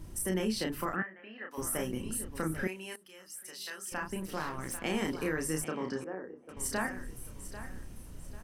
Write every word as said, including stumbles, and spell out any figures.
Destination for unbeatable savings, from premium gifts to show-stopping flowers and irresistible desserts. Start.